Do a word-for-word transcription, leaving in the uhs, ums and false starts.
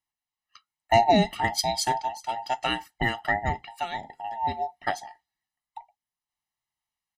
The new council sentenced him to death will be notified in the present.